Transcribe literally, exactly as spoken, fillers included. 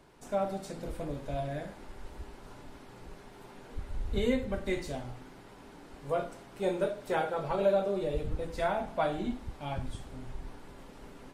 इसका जो क्षेत्रफल होता है एक बट्टे चार, वर्त के अंदर चार का भाग लगा दो या एक बट्टे चार पाई आर स्क्वायर।